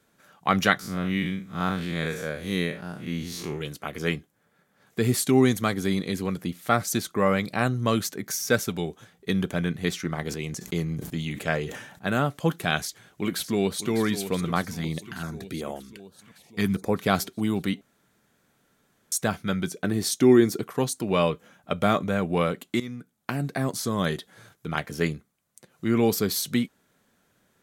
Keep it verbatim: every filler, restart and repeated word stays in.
I'm Jackson. Uh, yeah, here. Historians Magazine. The Historians Magazine is one of the fastest growing and most accessible independent history magazines in the U K, and our podcast will explore stories from the magazine and beyond. In the podcast, we will be staff members and historians across the world about their work in and outside the magazine. We will also speak